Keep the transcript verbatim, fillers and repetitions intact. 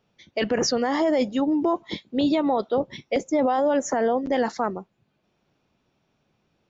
El personaje de Jumbo Miyamoto es llevado al Salón de la Fama.